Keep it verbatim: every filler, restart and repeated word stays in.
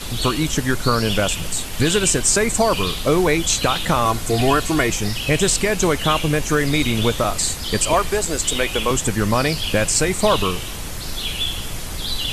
for each of your current investments. Visit us at safe harbor O H dot com for more information and to schedule a complimentary meeting with us. It's our business to make the most of your money. That's Safe Harbor.